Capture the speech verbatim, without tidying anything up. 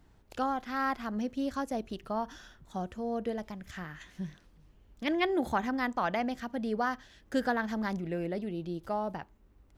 ก็ถ้าทำให้พี่เข้าใจผิดก็ขอโทษด้วยละกันค่ะงั้นงั้นหนูขอทำงานต่อได้ไหมคะพอดีว่าคือกำลังทำงานอยู่เลยแล้วอยู่ดีๆก็แบบ